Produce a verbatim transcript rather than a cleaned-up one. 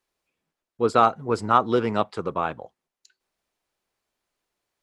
was not, was not living up to the Bible.